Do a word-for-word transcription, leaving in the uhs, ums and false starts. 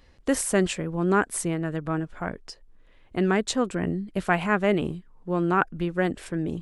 This century will not see another Bonaparte, and my children, if I have any, will not be rent from me.